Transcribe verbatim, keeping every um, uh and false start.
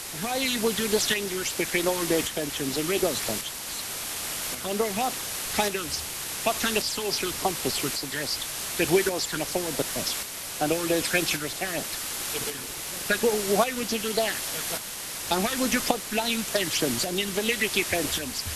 Why would you distinguish between old age pensions and widows' pensions? Under what kind of what kind of social compass would suggest that widows can afford the cost and old age pensioners can't? Like, well, why would you do that? And why would you put blind pensions and invalidity pensions